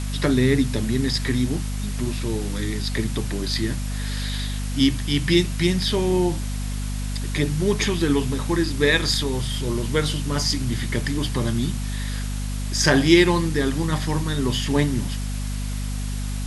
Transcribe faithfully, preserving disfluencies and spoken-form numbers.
gusta leer y también escribo, incluso he escrito poesía, y, y pi pienso que muchos de los mejores versos o los versos más significativos para mí salieron de alguna forma en los sueños.